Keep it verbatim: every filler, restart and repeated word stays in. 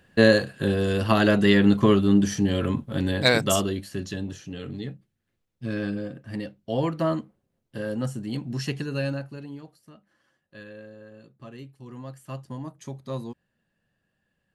de e, hala değerini koruduğunu düşünüyorum. Hani Evet. daha da yükseleceğini düşünüyorum diyeyim. E, hani oradan e, nasıl diyeyim? Bu şekilde dayanakların yoksa e, parayı korumak, satmamak çok daha zor.